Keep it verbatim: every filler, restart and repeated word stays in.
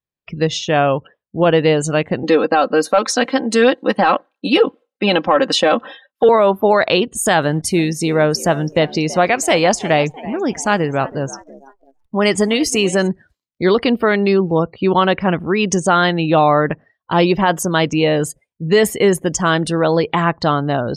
this show what it is, and I couldn't do it without those folks. I couldn't do it without you being a part of the show. four oh four, eight seven two, oh seven five oh. So I got to say, yesterday, I'm really excited about this. When it's a new season, you're looking for a new look, you want to kind of redesign the yard, uh, you've had some ideas, this is the time to really act on those.